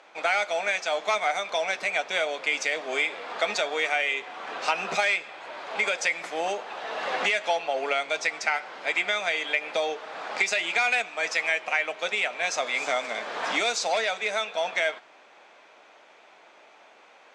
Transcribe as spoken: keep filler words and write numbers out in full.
同大家講咧，就關懷香港咧，聽日都有個記者會，咁就會係狠批呢個政府呢一個無良嘅政策係點樣係令到其實而家咧唔係淨係大陸嗰啲人咧受影響嘅，如果所有啲香港嘅